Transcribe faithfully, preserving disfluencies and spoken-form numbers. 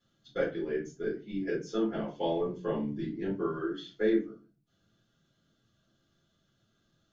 speculates that he had somehow fallen from the emperor's favor.